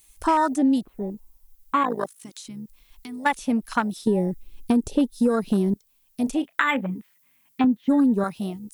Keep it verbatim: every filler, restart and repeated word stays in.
Call Dmitri. I will fetch him, and let him come here, and take your hand, and take Ivan's, and join your hands,